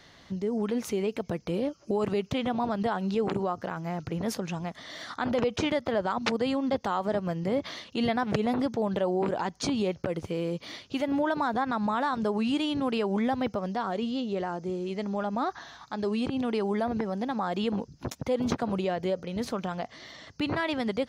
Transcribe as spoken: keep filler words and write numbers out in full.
வந்து உடல் சிதைக்கப்பட்டு ஓர் வெற்றிடமாக வந்து அங்கேயே உருவாக்குறாங்க அப்படின்னு சொல்கிறாங்க. அந்த வெற்றிடத்தில் தான் புதையுண்ட தாவரம் வந்து இல்லைன்னா விலங்கு போன்ற ஓர் அச்சு ஏற்படுது. இதன் மூலமாக தான் நம்மளால் அந்த உயிரினுடைய உள்ளமைப்பை வந்து அறிய இயலாது. இதன் மூலமாக அந்த உயிரினுடைய உள்ளமைப்பை வந்து நம்ம அறிய தெரிஞ்சுக்க முடியாது அப்படின்னு சொல்கிறாங்க. பின்னாடி வந்துட்டு